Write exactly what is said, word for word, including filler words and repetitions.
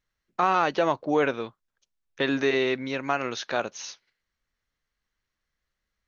Ah, ya me acuerdo. El de mi hermano, los cards.